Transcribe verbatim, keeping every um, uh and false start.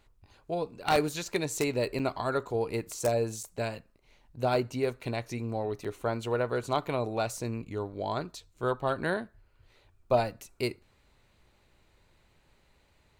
Well, I was just going to say that in the article, it says that the idea of connecting more with your friends or whatever, it's not going to lessen your want for a partner, but it